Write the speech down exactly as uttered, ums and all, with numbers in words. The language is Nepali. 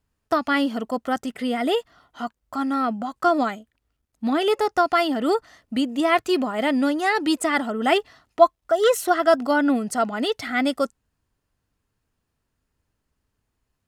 तपाईँहरूको प्रतिक्रियाले हक्क न बक्क भएँ। मैले त तपाईँहरू विद्यार्थी भएर नयाँ विचारहरूलाई पक्कै स्वागत गर्नुहुन्छ भनी ठानेको।